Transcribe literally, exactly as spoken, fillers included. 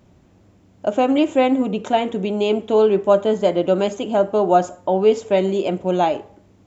A family friend who declined to be named told reporters that the domestic helper was always friendly and polite